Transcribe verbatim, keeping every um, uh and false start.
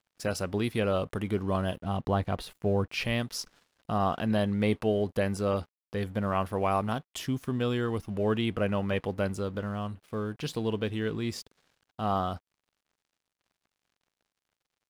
success. I believe he had a pretty good run at uh, Black Ops four Champs. Uh, and then Maple, Denza, they've been around for a while. I'm not too familiar with Wardy, but I know Maple, Denza have been around for just a little bit here at least. Uh,